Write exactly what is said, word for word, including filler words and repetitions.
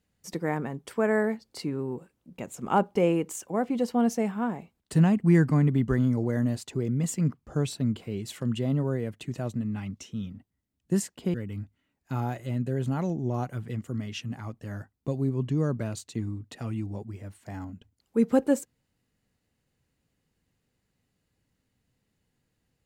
Instagram and Twitter to get some updates, or if you just want to say hi. Tonight, we are going to be bringing awareness to a missing person case from January of two thousand nineteen. This case rating, uh, and there is not a lot of information out there, but we will do our best to tell you what we have found. We put this